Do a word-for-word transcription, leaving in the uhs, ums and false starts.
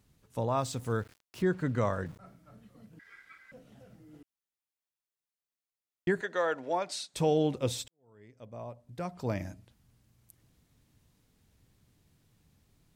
philosopher Kierkegaard. Kierkegaard once told a story about Duckland.